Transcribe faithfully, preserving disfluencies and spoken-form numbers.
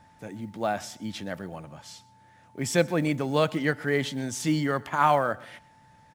that you bless each and every one of us. We simply need to look at your creation and see your power